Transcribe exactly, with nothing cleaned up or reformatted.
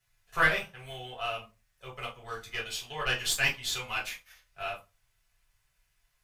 pray, and we'll uh, open up the word together. So, Lord, I just thank you so much uh,